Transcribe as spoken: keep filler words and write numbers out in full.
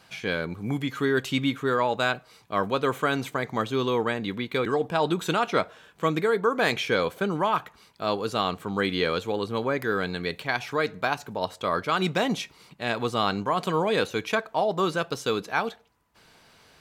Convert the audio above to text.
uh, movie career, T V career, all that. Our weather friends, Frank Marzullo, Randy Rico, your old pal Duke Sinatra from the Gary Burbank Show. Finn Rock uh, was on from radio, as well as Mo Weger, and then we had Cash Wright, the basketball star. Johnny Bench uh, was on, Bronson Arroyo. So check all those episodes out.